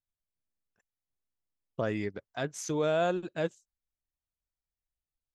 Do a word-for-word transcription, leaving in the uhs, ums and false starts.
طيب السؤال الث...